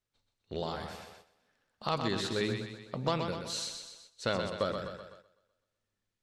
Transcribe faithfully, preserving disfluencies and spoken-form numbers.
Life. Obviously, abundance sounds better.